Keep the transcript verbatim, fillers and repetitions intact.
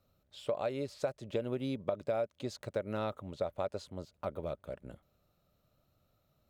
سۄ آیہِ ستھ جنوری بغداد کِس خطرناک مضافاتس منٛز اغوا کرنہٕ۔